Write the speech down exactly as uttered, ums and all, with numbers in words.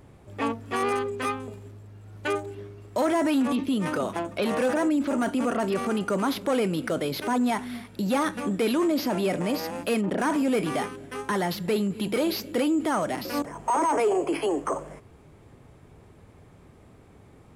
Hora veinticinco, el programa informativo radiofónico más polémico de España, ya de lunes a viernes en Radio Lérida, a las veintitrés treinta horas. Hora veinticinco.